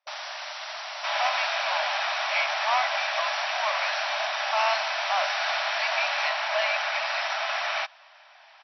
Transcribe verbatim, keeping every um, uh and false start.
Us, singing and playing music.